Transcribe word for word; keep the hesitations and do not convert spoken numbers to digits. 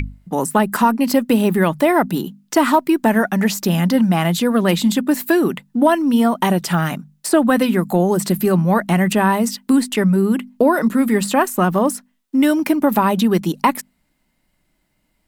like cognitive behavioral therapy to help you better understand and manage your relationship with food, one meal at a time. So whether your goal is to feel more energized, boost your mood, or improve your stress levels, Noom can provide you with the ex-